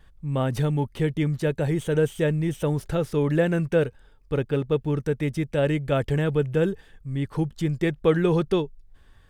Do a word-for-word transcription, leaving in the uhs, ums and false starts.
माझ्या मुख्य टीमच्या काही सदस्यांनी संस्था सोडल्यानंतर प्रकल्प पूर्ततेची तारीख गाठण्याबद्दल मी खूप चिंतेत पडलो होतो.